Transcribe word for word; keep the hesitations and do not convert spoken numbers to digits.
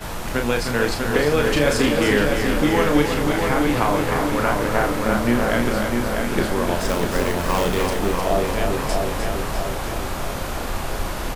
Listeners, Bailiff Jesse here. We want to wish you a happy holiday. We're not going to have a new episode because we're all celebrating holidays with all families.